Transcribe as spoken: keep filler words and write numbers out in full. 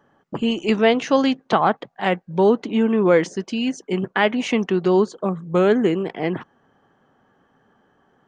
He eventually taught at both universities in addition to those of Berlin and